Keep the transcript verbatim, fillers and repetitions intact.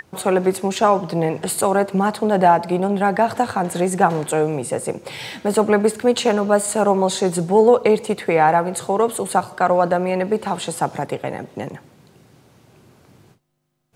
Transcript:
მცველებიც მუშაობდნენ, სწორედ მათ უნდა დაადგინონ, რა გახდა ხანძრის გამოწვევის მიზეზი. მეზობლების თქმით, შენობას, რომელშიც ბოლო ერთი თვე არავინ ცხოვრობს, უსახლკარო ადამიანები თავშესაფრად იყენებდნენ.